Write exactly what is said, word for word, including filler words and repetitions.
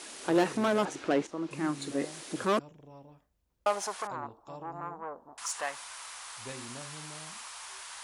I left my last place on account of it. I can't... القرن next day. بينهما